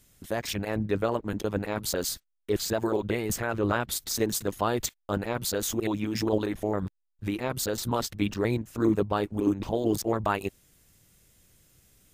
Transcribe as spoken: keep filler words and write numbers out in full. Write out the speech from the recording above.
Affection and development of an abscess. If several days have elapsed since the fight, an abscess will usually form. The abscess must be drained through the bite wound holes or by it.